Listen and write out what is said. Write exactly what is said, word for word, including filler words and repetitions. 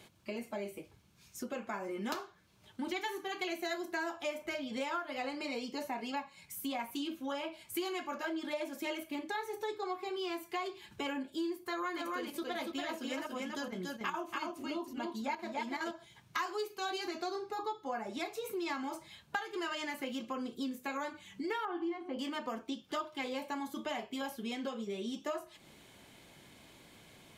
¿Qué les parece? Súper padre, ¿no? Muchachas, espero que les haya gustado este video. Regálenme deditos arriba si así fue. Síganme por todas mis redes sociales, que entonces estoy como Gemi Sky, pero en Instagram estoy súper activa, subiendo fotos de mis outfits, looks, maquillaje, peinado. Hago historias de todo un poco, por allá chismeamos, para que me vayan a seguir por mi Instagram. No olviden seguirme por TikTok, que allá estamos súper activas subiendo videitos.